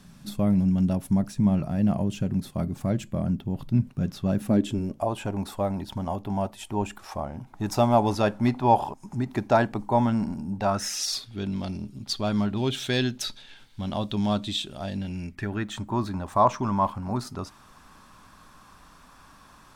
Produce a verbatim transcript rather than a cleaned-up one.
Und man darf maximal eine Ausscheidungsfrage falsch beantworten. Bei zwei falschen Ausscheidungsfragen ist man automatisch durchgefallen. Jetzt haben wir aber seit Mittwoch mitgeteilt bekommen, dass, wenn man zweimal durchfällt, man automatisch einen theoretischen Kurs in der Fahrschule machen muss. Das